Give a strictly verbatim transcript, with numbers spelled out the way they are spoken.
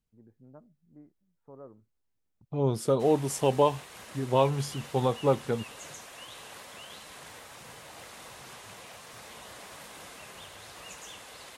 gibisinden bir sorarım. Tamam, sen orada sabah varmışsın konaklarken.